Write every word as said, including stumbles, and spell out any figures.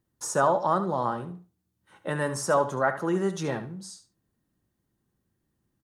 sell online, and then sell directly to gyms.